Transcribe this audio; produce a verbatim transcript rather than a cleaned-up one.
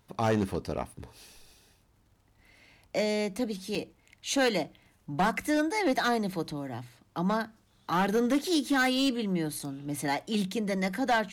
Aynı fotoğraf mı? Ee, tabii ki şöyle baktığında evet aynı fotoğraf ama ardındaki hikayeyi bilmiyorsun. Mesela ilkinde ne kadar